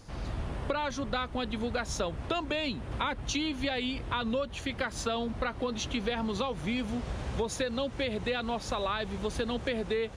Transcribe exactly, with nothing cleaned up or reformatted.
para ajudar com a divulgação. Também ative aí a notificação para quando estivermos ao vivo, você não perder a nossa live, você não perder